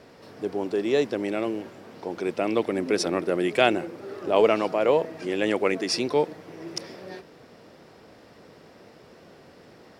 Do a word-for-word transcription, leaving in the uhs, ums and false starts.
de puntería y terminaron concretando con empresas norteamericanas. La obra no paró y en el año cuarenta y cinco